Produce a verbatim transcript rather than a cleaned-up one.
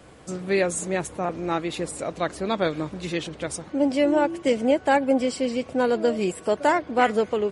Wyjazd z miasta na wieś jest atrakcją na pewno w dzisiejszych czasach. Będziemy aktywnie, tak, będzie się jeździć na lodowisko, tak, bardzo polubimy.